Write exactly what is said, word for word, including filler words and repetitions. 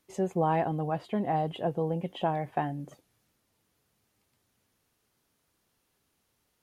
The bases lie on the western edge of the Lincolnshire Fens.